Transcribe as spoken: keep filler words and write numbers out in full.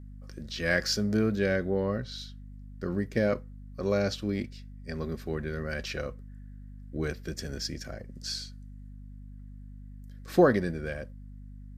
the Jacksonville Jaguars, the recap of last week, and looking forward to their matchup with the Tennessee Titans. Before I get into that,